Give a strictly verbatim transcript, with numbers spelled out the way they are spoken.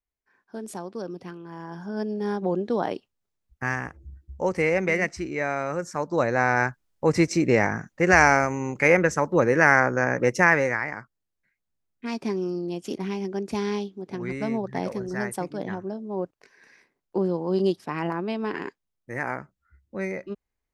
Hơn sáu tuổi, một thằng à, hơn à, bốn tuổi. À, ô thế em bé nhà Ừ. chị ờ, hơn sáu tuổi là ô chị chị đẻ à? Thế là ừm, cái em bé sáu tuổi đấy là là bé trai bé gái à? Hai thằng nhà chị là hai thằng con trai, một thằng học lớp Ui, một hai đấy, cậu con thằng hơn trai sáu thích ý tuổi nhỉ? học lớp một. Ôi dồi ôi, nghịch phá lắm em ạ. Thế hả? Ui, Ừ.